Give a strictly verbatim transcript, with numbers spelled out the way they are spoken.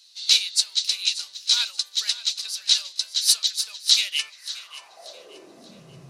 It's okay, no, I don't fret because I know that the suckers don't get it.